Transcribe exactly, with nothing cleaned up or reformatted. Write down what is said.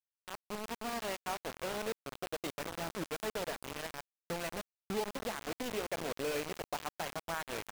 มากเลยครับผมเออนี่ปกติไปโรงแรมอื่นไม่ค่อยเจอแบบนี้นะครับโรงแรมรวมทุกอย่างไว้ที่เดียวกันหมดเลยนี่ผมประทับใจมากๆเลย